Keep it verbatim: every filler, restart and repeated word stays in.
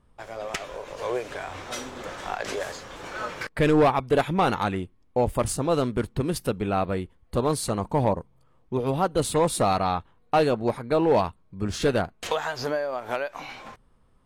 kani waa Cabdiraxmaan Cali oo farsamadan birtumista bilaabay toban sano ka hor wuxuu hadda soo saaraa agab waxgal u ah bulshada waxaan sameeyaa kale